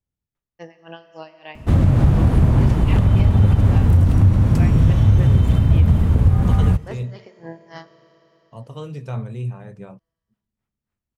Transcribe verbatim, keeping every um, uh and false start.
زي ما أنا صغيرة يعني أعتقد بس أنتِ لكن أعتقد أنتِ تعمليها عادي يعني.